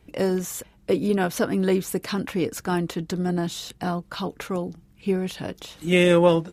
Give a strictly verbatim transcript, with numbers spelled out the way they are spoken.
is, you know, if something leaves the country, it's going to diminish our cultural heritage. Yeah, well,